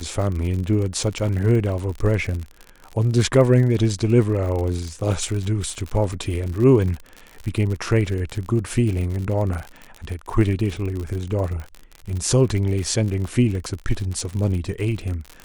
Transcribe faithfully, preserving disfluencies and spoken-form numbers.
His family endured such unheard-of oppression. On discovering that his deliverer was thus reduced to poverty and ruin, became a traitor to good feeling and honor, and had quitted Italy with his daughter, insultingly sending Felix a pittance of money to aid him,